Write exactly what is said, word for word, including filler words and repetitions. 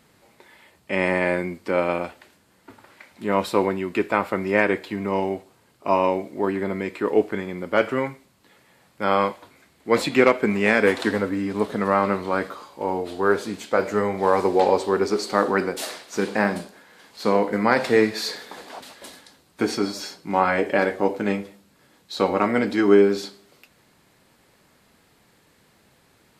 and uh, you know, so when you get down from the attic, you know uh, where you're going to make your opening in the bedroom. Now, once you get up in the attic, you're going to be looking around and like, oh, where's each bedroom? Where are the walls? Where does it start? Where does it end? So in my case, this is my attic opening. So what I'm going to do is